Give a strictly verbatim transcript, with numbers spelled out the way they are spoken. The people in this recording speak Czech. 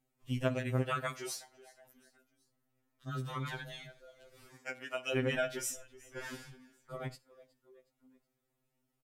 Vítám tady Horňáka Čus. Vítám tady Vejna Čus. Korekt.